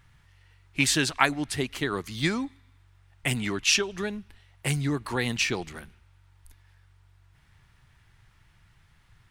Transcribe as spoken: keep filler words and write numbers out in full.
He says, I will take care of you and your children and your grandchildren.